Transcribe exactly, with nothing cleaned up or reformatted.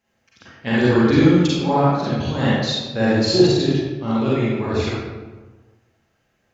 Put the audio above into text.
and there were dunes, rocks and plants that insisted on living where survival